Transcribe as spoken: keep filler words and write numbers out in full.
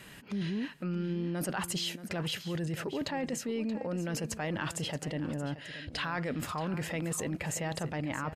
Mhm. neunzehnhundertachtzig, glaube ich, wurde sie verurteilt deswegen und neunzehnhundertzweiundachtzig hat sie dann ihre Tage im Frauengefängnis in Caserta bei Neapel